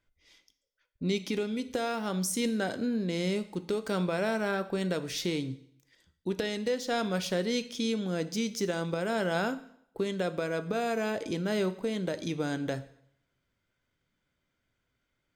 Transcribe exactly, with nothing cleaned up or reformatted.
Ni kilomita hamsini na nne kutoka Mbarara kwenda Bushenyi. Utaendesha mashariki mwa jiji la Mbarara kwenda barabara inayokwenda Ibanda.